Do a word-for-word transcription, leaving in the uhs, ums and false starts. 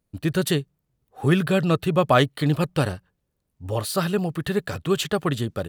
ଚିନ୍ତିତ ଯେ wheel guard ନଥିବା ବାଇକ୍ କିଣିବା ଦ୍ୱାରା ବର୍ଷା ହେଲେ ମୋ ପିଠିରେ କାଦୁଅ ଛିଟା ପଡ଼ିଯାଇପାରେ।